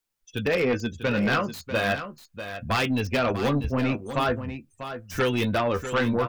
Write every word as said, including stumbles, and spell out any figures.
today, as it's been announced that Biden has got a one point eight five trillion dollars framework